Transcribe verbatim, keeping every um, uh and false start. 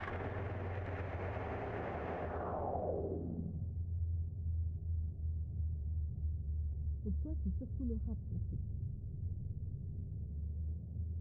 Donc toi, c'est surtout le rap qu'on fait.